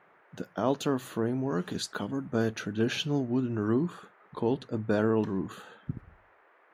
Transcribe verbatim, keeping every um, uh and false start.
The altar framework is covered by a traditional wooden roof called a barrel roof.